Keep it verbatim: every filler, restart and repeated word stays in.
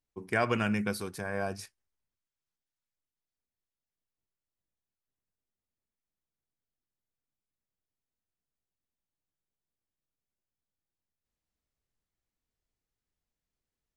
तो क्या बनाने का सोचा है आज?